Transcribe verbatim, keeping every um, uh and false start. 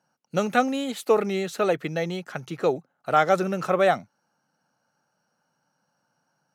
नोंथांनि स्ट'रनि सोलायफिन्नायनि खान्थिखौ रागा जोंनो ओंखारबाय आं!